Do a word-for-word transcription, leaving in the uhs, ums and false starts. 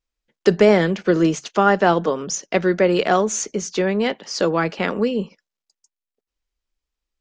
The band released five albums, everybody else is doing it, so why can't we?